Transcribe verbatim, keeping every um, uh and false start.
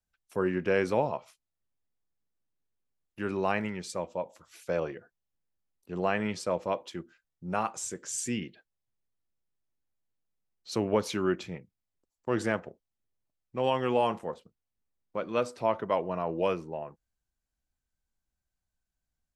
for your days off. You're lining yourself up for failure. You're lining yourself up to not succeed. So what's your routine? For example, no longer law enforcement, but let's talk about when I was law enforcement.